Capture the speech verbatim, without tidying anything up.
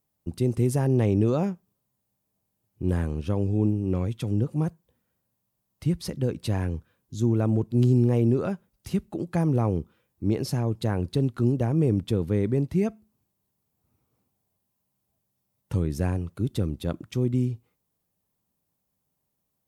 trên thế gian này nữa. Nàng Jong-hun nói trong nước mắt. Thiếp sẽ đợi chàng, dù là một nghìn ngày nữa, thiếp cũng cam lòng, miễn sao chàng chân cứng đá mềm trở về bên thiếp. Thời gian cứ chậm chậm trôi đi.